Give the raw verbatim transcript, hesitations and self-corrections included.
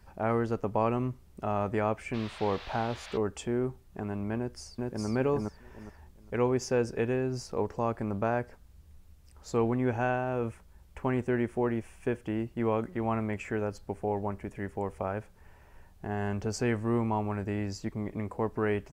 Hours at the bottom, uh, the option for past or to, and then minutes in the middle. In the, in the, it always says it is, o'clock in the back. So when you have twenty, thirty, forty, fifty, you, you want to make sure that's before one, two, three, four, five. And to save room on one of these, you can incorporate